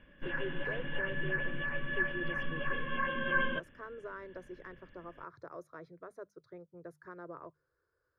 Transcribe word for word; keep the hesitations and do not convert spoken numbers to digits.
Das kann sein, dass ich einfach darauf achte, ausreichend Wasser zu trinken. Das kann aber auch